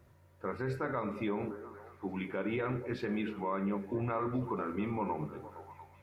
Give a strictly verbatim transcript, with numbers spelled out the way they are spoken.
Tras esta canción, publicarían ese mismo año un álbum con el mismo nombre.